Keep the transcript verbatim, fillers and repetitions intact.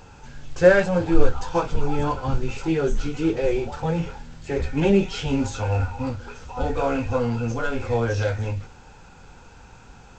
Today I just want to do a talking video on the Stihl G T A twenty-six mini chainsaw, or garden pony, whatever you call it exactly.